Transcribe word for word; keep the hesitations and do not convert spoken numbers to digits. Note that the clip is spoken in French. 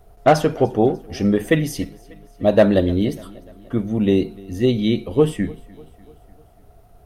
À ce propos, je me félicite, madame la ministre, que vous les ayez reçus.